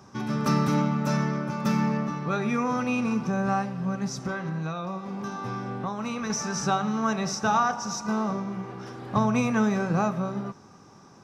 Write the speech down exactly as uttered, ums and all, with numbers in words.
Well, you only need the light when it's burning low. Only miss the sun when it starts to snow. Only know you love her